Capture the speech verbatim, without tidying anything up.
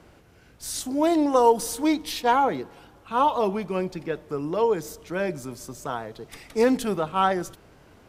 Swing low, sweet chariot. How are we going to get the lowest dregs of society into the highest